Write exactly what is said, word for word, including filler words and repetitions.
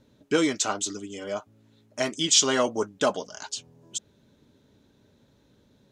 billion times the living area, and each layer would double that.